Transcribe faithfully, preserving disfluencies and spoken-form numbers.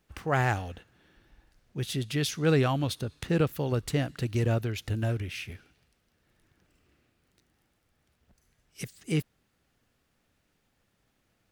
proud, which is just really almost a pitiful attempt to get others to notice you. If if